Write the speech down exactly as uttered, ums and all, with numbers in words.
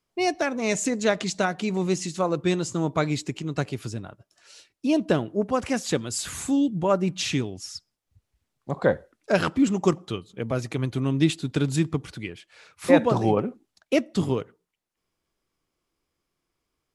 Nem é tarde, nem é cedo, já que está aqui, vou ver se isto vale a pena, se não apago isto aqui, não está aqui a fazer nada. E então, o podcast chama-se Full Body Chills. Ok. Arrepios no corpo todo, é basicamente o nome disto, traduzido para português. Full é body... terror? É de terror.